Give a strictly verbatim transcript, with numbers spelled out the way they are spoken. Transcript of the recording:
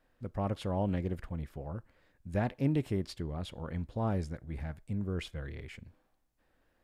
The products are all negative twenty-four. That indicates to us or implies that we have inverse variation.